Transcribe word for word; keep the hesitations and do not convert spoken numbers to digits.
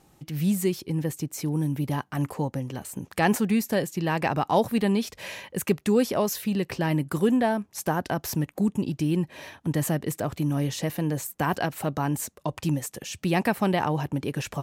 wie sich Investitionen wieder ankurbeln lassen. Ganz so düster ist die Lage aber auch wieder nicht. Es gibt durchaus viele kleine Gründer, Start-ups mit guten Ideen und deshalb ist auch die neue Chefin des Start-up-Verbands optimistisch. Bianca von der Au hat mit ihr gesprochen.